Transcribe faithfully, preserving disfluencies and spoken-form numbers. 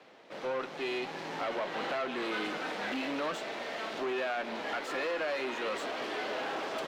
transporte, agua potable dignos puedan acceder a ellos.